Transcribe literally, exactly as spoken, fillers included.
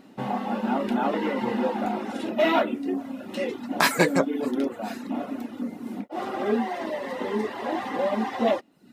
Now, now we're getting real fast. Hey, we're getting real fast. Three, two, one, go.